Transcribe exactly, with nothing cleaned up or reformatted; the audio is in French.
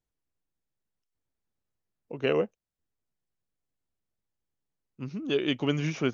Ok, ouais. Mhm. Et et combien de vues sur les